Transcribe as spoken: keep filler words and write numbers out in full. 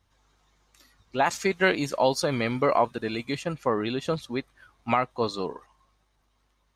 Glasfader is also a member of the Delegation for relations with Mercosur.